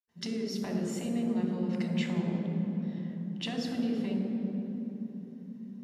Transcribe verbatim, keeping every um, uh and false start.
induced by the seeming level of control. Just when you think